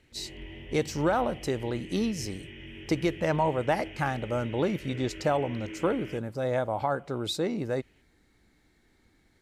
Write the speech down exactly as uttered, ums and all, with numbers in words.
It's relatively easy to get them over that kind of unbelief. You just tell them the truth, and if they have a heart to receive, they